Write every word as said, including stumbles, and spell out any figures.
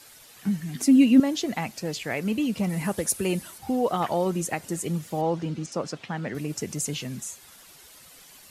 Mm-hmm. So you, you mentioned actors, right? Maybe you can help explain who are all these actors involved in these sorts of climate-related decisions.